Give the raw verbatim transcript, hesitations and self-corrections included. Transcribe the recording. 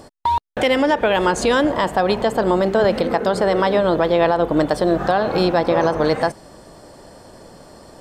Tenemos la programación hasta ahorita, hasta el momento de que el catorce de mayo nos va a llegar la documentación electoral y va a llegar las boletas.